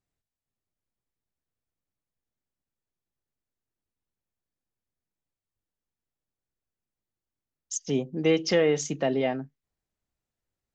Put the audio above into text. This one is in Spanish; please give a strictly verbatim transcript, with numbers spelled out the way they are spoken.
Sí, de hecho es italiano.